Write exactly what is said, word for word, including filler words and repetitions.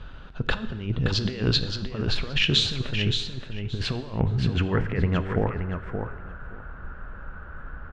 Accompanied as it is by the Thrush's Symphony, this alone is worth getting up for.